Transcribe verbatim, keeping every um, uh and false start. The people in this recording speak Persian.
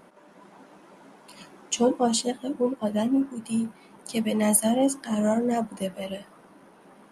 چون عاشق اون آدمی بودی که به نظرت قرار نبوده بره